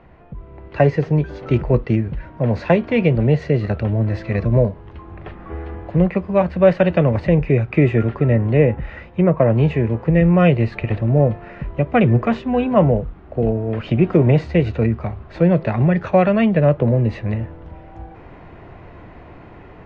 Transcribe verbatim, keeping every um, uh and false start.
大切に生きていこうっていう、まあ、もう最低限のメッセージだと思うんですけれども、この曲が発売されたのがせんきゅうひゃくきゅうじゅうろくねんで、今からにじゅうろくねんまえですけれども、やっぱり昔も今もこう響くメッセージというか、そういうのってあんまり変わらないんだなと思うんですよね。